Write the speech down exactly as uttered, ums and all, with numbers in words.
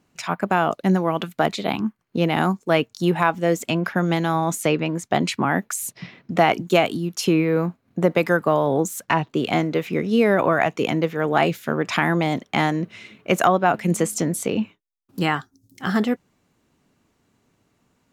talk about in the world of budgeting. You know, like you have those incremental savings benchmarks that get you to the bigger goals at the end of your year or at the end of your life for retirement. And it's all about consistency. Yeah, one hundred percent.